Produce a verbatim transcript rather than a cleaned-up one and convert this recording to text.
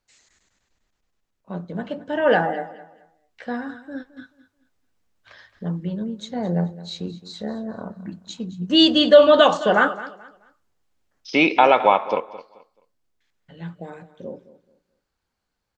Oddio, ma che parola è? Ca... La B non c'è, la C c'è, la B, C, D di Domodossola? Sì, alla quattro. Alla quattro.